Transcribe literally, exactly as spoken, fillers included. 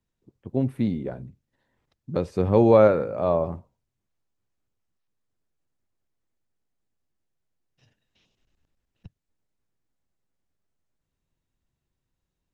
تكون فيه يعني. بس هو اه